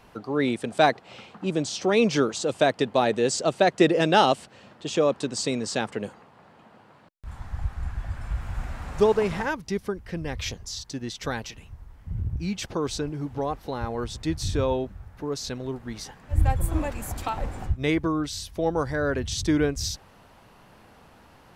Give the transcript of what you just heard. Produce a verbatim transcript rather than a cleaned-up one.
Grief. In fact, even strangers affected by this, affected enough to show up to the scene this afternoon. Though they have different connections to this tragedy, each person who brought flowers did so for a similar reason. That's somebody's child. Neighbors, former Heritage students,